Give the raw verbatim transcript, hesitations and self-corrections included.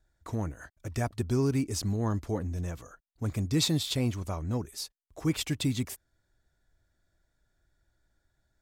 Corner, adaptability is more important than ever. When conditions change without notice, quick strategic